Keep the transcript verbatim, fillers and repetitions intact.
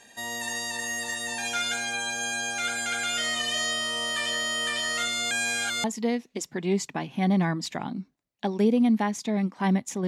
Positive is produced by Hannon Armstrong, a leading investor in climate solutions.